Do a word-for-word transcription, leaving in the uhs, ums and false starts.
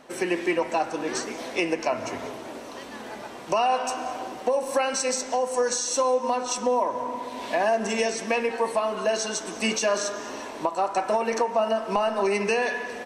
Filipino Catholics in the country. But Pope Francis offers so much more, and he has many profound lessons to teach us, makakatoliko man o hindi,